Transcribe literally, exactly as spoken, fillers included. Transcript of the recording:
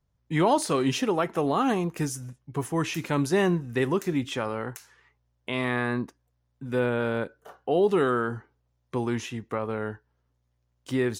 You also, you should have liked the line, because before she comes in, they look at each other, and the older Belushi brother gives